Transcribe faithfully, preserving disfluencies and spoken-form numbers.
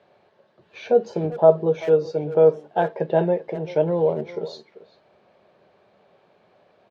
Schudson publishes in both academic and general interest.